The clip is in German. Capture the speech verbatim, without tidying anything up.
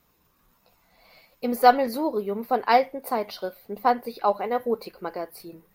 Im Sammelsurium von alten Zeitschriften fand sich auch ein Erotikmagazin.